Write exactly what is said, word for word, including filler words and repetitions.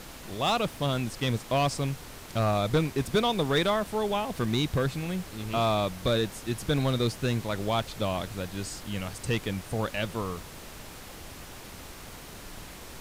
A lot of fun. This game is awesome. Uh, been it's been on the radar for a while for me personally, mm-hmm. uh, but it's it's been one of those things like Watch Dogs that just you know has taken forever